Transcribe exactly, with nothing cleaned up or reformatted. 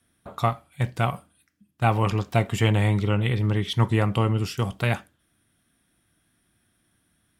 että tämä voisi olla tämä kyseinen henkilö, niin esimerkiksi Nokian toimitusjohtaja.